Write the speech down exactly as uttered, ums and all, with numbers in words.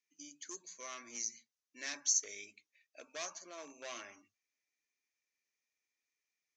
He took from his knapsack a bottle of wine.